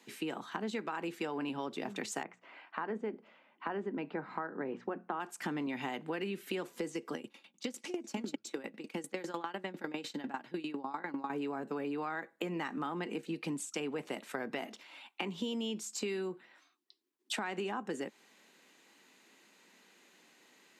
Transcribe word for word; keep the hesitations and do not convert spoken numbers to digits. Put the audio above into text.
feel? How does your body feel when he holds you after sex? How does it, how does it make your heart race? What thoughts come in your head? What do you feel physically? Just pay attention to it, because there's a lot of information about who you are and why you are the way you are in that moment, if you can stay with it for a bit. And he needs to try the opposite.